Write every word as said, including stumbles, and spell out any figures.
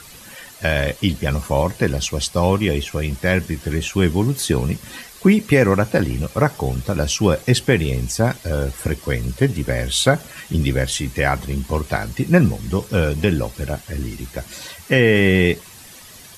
Eh, il pianoforte, la sua storia, i suoi interpreti, le sue evoluzioni. Qui Piero Ratalino racconta la sua esperienza eh, frequente, diversa, in diversi teatri importanti nel mondo eh, dell'opera lirica. E